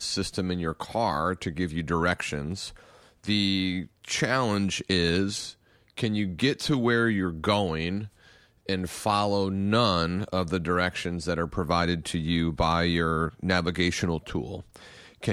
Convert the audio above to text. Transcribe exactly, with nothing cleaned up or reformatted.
system in your car to give you directions. The challenge is, can you get to where you're going and follow none of the directions that are provided to you by your navigational tool? Can